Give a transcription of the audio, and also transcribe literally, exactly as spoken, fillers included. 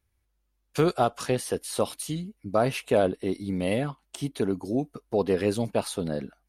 Peu après cette sortie, Baijkal et Ymer quittent le groupe pour des raisons personnelles.